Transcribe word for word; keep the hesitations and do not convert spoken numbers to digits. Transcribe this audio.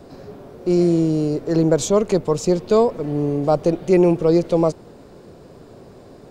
Y el inversor, que por cierto va a ten, tiene un proyecto más